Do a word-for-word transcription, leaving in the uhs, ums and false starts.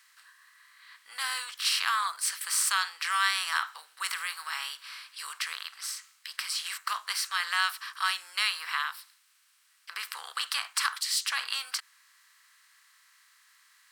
No chance of the sun drying up or withering away your dreams, because you've got this, my love, I know you have. And before we get tucked straight into